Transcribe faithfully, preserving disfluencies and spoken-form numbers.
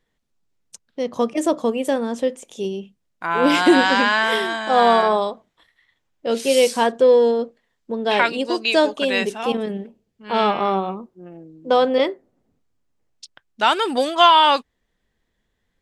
근데 거기서 거기잖아, 솔직히. 우리는, 아, 어, 여기를 가도 뭔가 한국이고 이국적인 그래서? 느낌은, 어, 음, 어. 음. 너는? 나는 뭔가